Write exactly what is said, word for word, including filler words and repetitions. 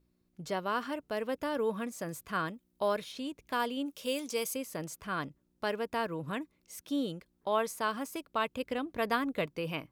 जवाहर पर्वतारोहण संस्थान और शीतकालीन खेल जैसे संस्थान पर्वतारोहण, स्कीइंग और साहसिक पाठ्यक्रम प्रदान करते हैं।